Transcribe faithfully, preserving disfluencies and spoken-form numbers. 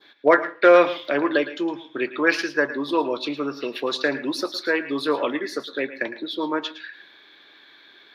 What uh, I would like to request is that those who are watching for the first time, do subscribe. Those who have already subscribed, thank you so much.